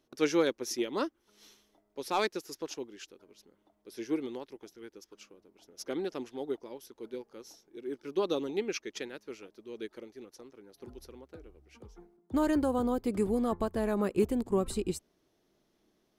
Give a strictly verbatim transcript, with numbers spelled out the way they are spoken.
Atvažiuoja pasiema, po savaitės tas pats šuo grįžta, ta prasme. Pasižiūrime nuotraukas, tikrai tas pats šuo, ta prasme. Skambini tam žmogui, klausi, kodėl kas. Ir, ir priduoda anonimiškai, čia netveža, atiduoda į karantino centrą, nes turbūt sarmata yra paprasčiausiai. Norint dovanoti gyvūną, patariama itin kruopščiai iš...